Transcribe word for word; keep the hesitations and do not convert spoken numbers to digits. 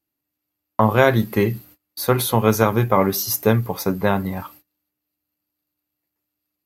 En réalité, seuls sont réservés par le système pour cette dernière.